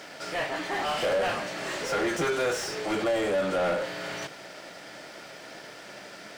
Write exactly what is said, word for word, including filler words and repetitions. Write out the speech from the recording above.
Okay. So he did this with me, and uh,